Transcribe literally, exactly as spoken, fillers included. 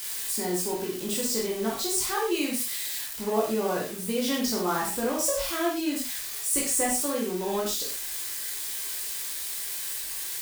Listeners will be interested in not just how you've brought your vision to life, but also how you've successfully launched